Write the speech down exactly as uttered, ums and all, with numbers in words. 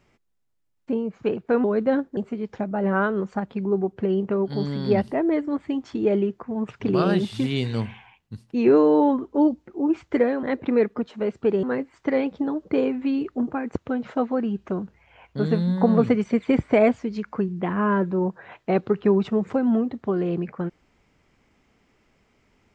Sim, fe- foi moida antes de trabalhar no Saque Globoplay, então eu consegui Hum, até mesmo sentir ali com os clientes. imagino. E o, o, o estranho, né? Primeiro porque eu tive a experiência, mas estranho é que não teve um participante favorito. Você, como você Hum, disse, esse excesso de cuidado, é porque o último foi muito polêmico,